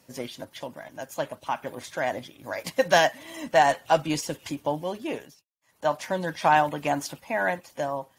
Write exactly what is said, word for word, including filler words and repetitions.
of children. That's like a popular strategy, right? that that abusive people will use. They'll turn their child against a parent. They'll